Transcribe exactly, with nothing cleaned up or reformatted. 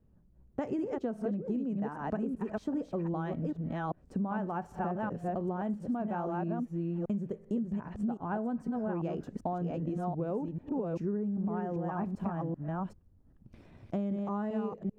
That isn't just going to give me that, but it's actually aligned now to my lifestyle purpose, aligned to my values, and to the impact that I want to create on this world during my lifetime. And I